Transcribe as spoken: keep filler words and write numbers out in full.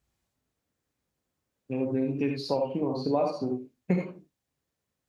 Não, não teve sorte não, se lascou.